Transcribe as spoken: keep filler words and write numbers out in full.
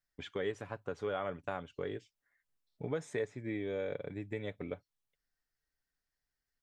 مش كويسه، حتى سوق العمل بتاعها مش كويس. وبس يا سيدي، آه، دي الدنيا كلها.